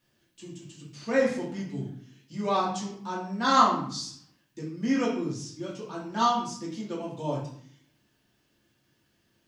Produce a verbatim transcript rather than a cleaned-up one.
to, to, to pray for people. You are to announce the miracles. You are to announce the kingdom of God.